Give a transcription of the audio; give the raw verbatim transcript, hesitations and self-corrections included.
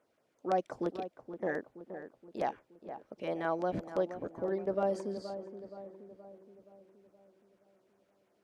Right click it. Or, yeah, yeah. Okay, now left click recording devices.